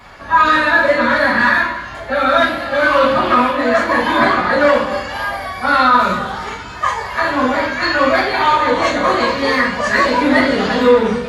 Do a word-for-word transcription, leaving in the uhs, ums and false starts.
Ai đã bị hại rồi hả? Trời ơi, trời ơi, không nộp thì anh này chưa thấy phải luôn. Ờ, anh ngồi anh ngồi mấy cái o này theo dõi đẹp nha, anh này chưa thấy gì phải luôn.